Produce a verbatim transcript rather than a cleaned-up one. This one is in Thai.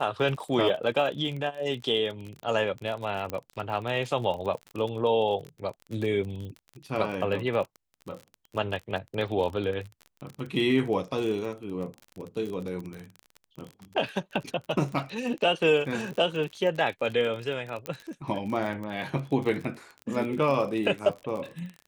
หาเพื่อนคุครับยอะแล้วก็ยิ่งได้เกมอะไรแบบเนี้ยมาแบบมันทำให้สมองแบบโล่งๆแบบลืมใช่แบบอะไรครับที่แบบแบบมันหนักๆในหัวไปเลย แบบเมื่อกี้หัวตื้อก็คือแบบหัวตื้อกว่าเดิมเลยครับ ก็คือ เออก็คือเครียดหนักกว่าเดิมใช่ไหมครับ หอมมามาพูดเป็นนั้นนั้นก็ดีครับก็